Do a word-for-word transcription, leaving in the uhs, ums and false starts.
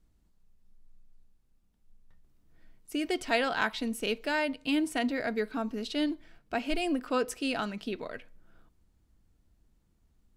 See the Title Action Safe Guide and center of your composition by hitting the quotes key on the keyboard.